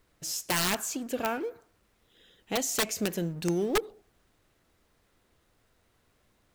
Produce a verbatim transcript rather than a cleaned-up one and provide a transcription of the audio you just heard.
prestatiedrang. He, seks met een doel.